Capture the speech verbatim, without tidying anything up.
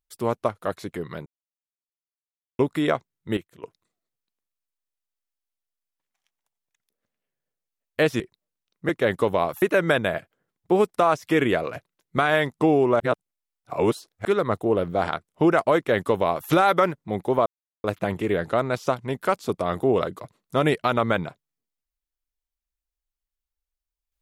kaksituhattakaksikymmentä. Lukija Miklu. Esi. Miten kovaa? Miten menee? Puhu taas kirjalle. Mä en kuule. Ja... Haus. Kyllä mä kuulen vähän. Huuda oikein kovaa. Fläbön mun kuvalle tämän kirjan kannessa, niin katsotaan kuulenko. Noniin, anna mennä.